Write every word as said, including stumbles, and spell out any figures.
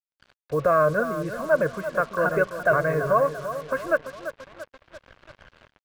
보다는 이 성남 에프씨 사건 안에서 훨씬 더